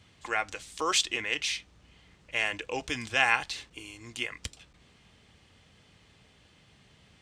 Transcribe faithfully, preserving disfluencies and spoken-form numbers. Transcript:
grab the first image and open that in GIMP.